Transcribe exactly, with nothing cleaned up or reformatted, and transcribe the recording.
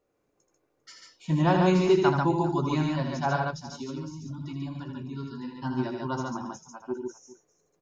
Generalmente tampoco podían realizar acusaciones y no tenían permitido tener candidaturas a magistraturas.